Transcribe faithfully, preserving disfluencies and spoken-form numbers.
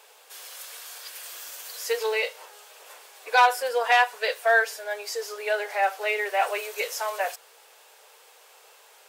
Sizzle it. You gotta sizzle half of it first, and then you sizzle the other half later. That way you get some that's